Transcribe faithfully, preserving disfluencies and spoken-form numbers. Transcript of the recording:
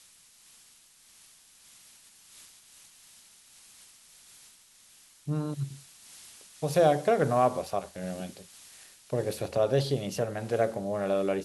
Mm, o sea, creo que no va a pasar generalmente. Porque su estrategia inicialmente era como, bueno, la dolarización.